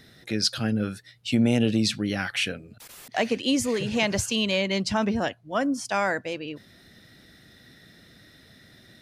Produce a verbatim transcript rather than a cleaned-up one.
is kind of humanity's reaction. I could easily hand a scene in and Tom be like, one star, baby.